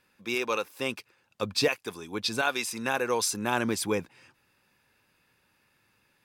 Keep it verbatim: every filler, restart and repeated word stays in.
be able to think objectively, which is obviously not at all synonymous with